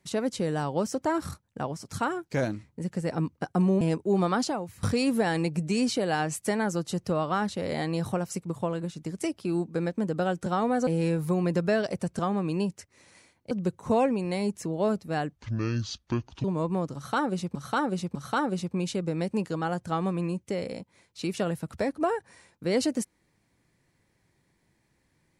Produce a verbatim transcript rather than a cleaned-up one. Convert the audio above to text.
אני חושבת שלהרוס אותך, להרוס אותך, כן. זה כזה עמום. הוא ממש ההופכי והנגדי של הסצנה הזאת שתוארה, שאני יכול להפסיק בכל רגע שתרצי, כי הוא באמת מדבר על טראומה הזאת, והוא מדבר את הטראומה מינית. בכל מיני צורות ועל פני ספקטרום מאוד מאוד רחב, ושפמחה, ושפמחה, ושמי שבאמת נגרמה לה טראומה מינית שאי אפשר לפקפק בה, ויש את